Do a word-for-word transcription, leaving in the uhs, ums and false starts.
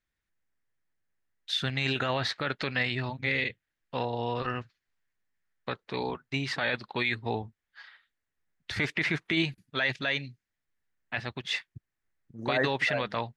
सुनील गावस्कर तो नहीं होंगे। और पतोडी शायद कोई हो। Fifty fifty. Life line. ऐसा कुछ। कोई दो लाइफ ऑप्शन लाइन। बताओ।